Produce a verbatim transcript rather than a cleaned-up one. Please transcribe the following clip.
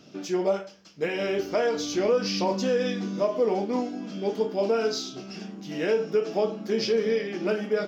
Petit Robin, mes frères sur le chantier, rappelons-nous notre promesse qui est de protéger la liberté.